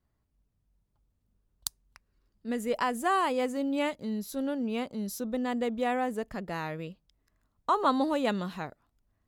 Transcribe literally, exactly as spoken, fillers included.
Medze adze a yɛdze noa nsu no noa nsu bi na dabiara dze ka gare. Ɔma mo ho yɛ me har.